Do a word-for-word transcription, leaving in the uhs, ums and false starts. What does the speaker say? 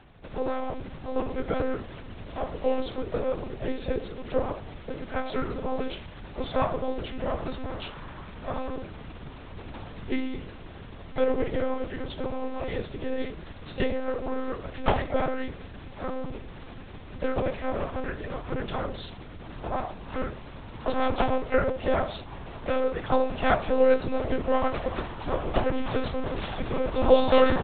allow a little bit better outflows with the with base hits and drop. If you pass her to the voltage, it'll stop the voltage and drop as much. Um, the better way to go if you're going to spend a lot of money is to get a standard or a kinetic battery. Um, they're like having a hundred, you know, a hundred times, uh, hundred times on aerial caps. Uh, they call them cap killers, and they're good rock, but it's not what they're used as one. It's a whole story.